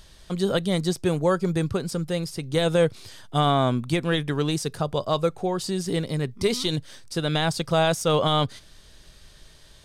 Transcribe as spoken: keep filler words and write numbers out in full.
I'm just, again, just been working, been putting some things together, um, getting ready to release a couple other courses in, in addition mm-hmm. to the masterclass. So, um,